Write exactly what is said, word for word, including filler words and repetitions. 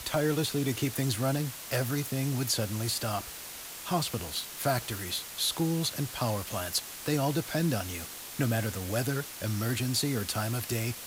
tirelessly to keep things running, everything would suddenly stop. Hospitals, factories, schools, and power plants, they all depend on you. No matter the weather, emergency, or time of day,